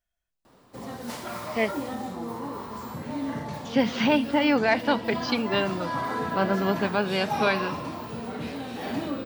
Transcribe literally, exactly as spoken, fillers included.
Você senta e o garçom fica te xingando, mandando você fazer as coisas.